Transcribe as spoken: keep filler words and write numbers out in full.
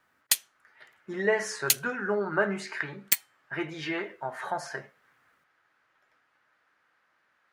Il laisse deux longs manuscrits rédigés en français.